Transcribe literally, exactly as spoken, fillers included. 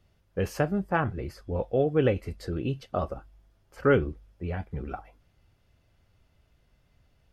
The seven families were all related to each other through the Agnew line.